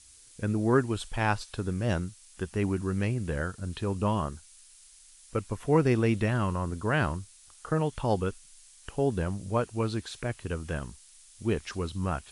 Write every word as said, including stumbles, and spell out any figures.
And the word was passed to the men that they would remain there until dawn. But before they lay down on the ground, Colonel Talbot told them what was expected of them, which was much.